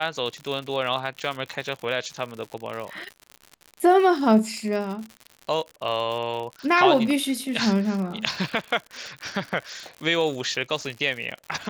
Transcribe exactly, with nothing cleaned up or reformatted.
搬走去多伦多，然后还专门开车回来吃他们的锅包肉，这么好吃啊！哦哦，那我必须去尝尝了。微我五十，告诉你店名。